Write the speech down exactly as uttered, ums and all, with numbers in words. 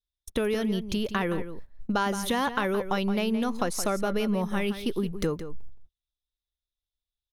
স্তৰীয় নীতি আৰু বাজ্ৰা আৰু অন্যান্য শস্যৰ বাবে মহাঋষি উদ্যোগ